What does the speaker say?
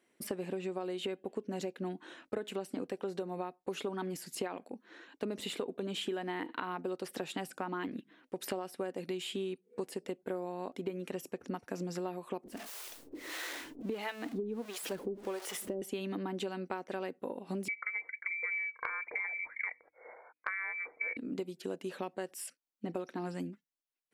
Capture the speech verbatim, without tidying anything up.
se vyhrožovali, že pokud neřeknu, proč vlastně utekl z domova, pošlou na mě sociálku. To mi přišlo úplně šílené a bylo to strašné zklamání. Popsala svoje tehdejší pocity pro týdeník Respekt matka zmizelého chlapce. Během jejího výslechu policisté s jejím manželem pátrali po Honzi. Devítiletý chlapec nebyl k nalezení.